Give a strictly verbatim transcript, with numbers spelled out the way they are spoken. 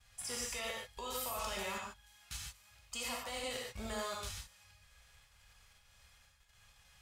udfordringer. De har begge med